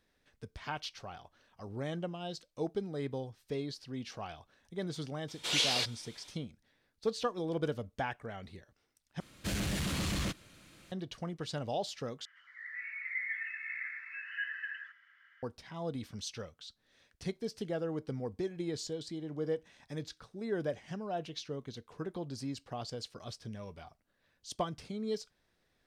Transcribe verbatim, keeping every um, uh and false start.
The PATCH trial, a randomized, open-label, phase three trial. Again, this was Lancet two thousand sixteen. So let's start with a little bit of a background here. ten to twenty percent of all strokes, mortality from strokes. Take this together with the morbidity associated with it, and it's clear that hemorrhagic stroke is a critical disease process for us to know about. Spontaneous